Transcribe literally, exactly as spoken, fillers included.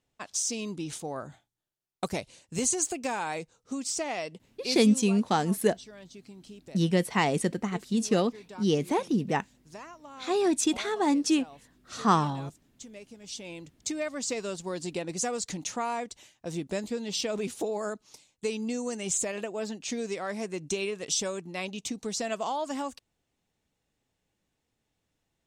not seen before. Okay, this is the guy who said, 深金黄色，一个彩色的大皮球也在里边，还有其他玩具，好。To make him ashamed to ever say those words again, because that was contrived. As we've been through in the show before, they knew when they said it, it wasn't true. They already had the data that showed ninety-two percent of all the health